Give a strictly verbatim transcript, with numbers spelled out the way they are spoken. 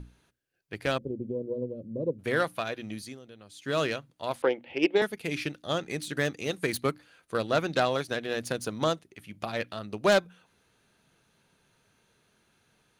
The company began rolling out Meta Verified in New Zealand and Australia, offering paid verification on Instagram and Facebook for eleven dollars and ninety-nine cents a month if you buy it on the web.